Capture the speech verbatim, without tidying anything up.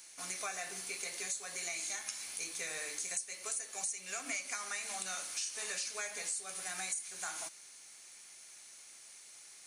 On n'est pas à l'abri que quelqu'un soit délinquant et qu'il ne respecte pas cette consigne-là, mais quand même, on a fait le choix qu'elle soit vraiment inscrite dans le contrat.